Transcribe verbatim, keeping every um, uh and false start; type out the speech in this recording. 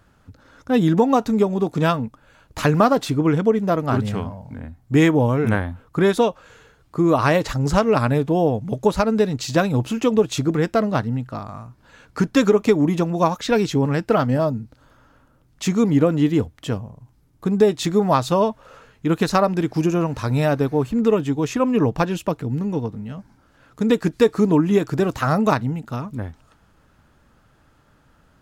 그러니까 일본 같은 경우도 그냥 달마다 지급을 해버린다는 거 아니에요. 그렇죠. 네. 매월. 네. 그래서 그 아예 장사를 안 해도 먹고 사는 데는 지장이 없을 정도로 지급을 했다는 거 아닙니까? 그때 그렇게 우리 정부가 확실하게 지원을 했더라면 지금 이런 일이 없죠. 근데 지금 와서 이렇게 사람들이 구조조정 당해야 되고 힘들어지고 실업률 높아질 수밖에 없는 거거든요. 근데 그때 그 논리에 그대로 당한 거 아닙니까? 네.